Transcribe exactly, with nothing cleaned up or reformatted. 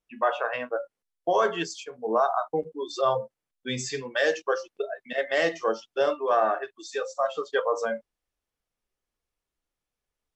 de baixa renda pode estimular a conclusão do ensino médio, ajuda, médio ajudando a reduzir as taxas de evasão?